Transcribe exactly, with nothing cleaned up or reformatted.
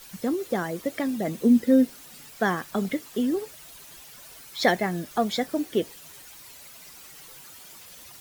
chống chọi với căn bệnh ung thư và ông rất yếu, sợ rằng ông sẽ không kịp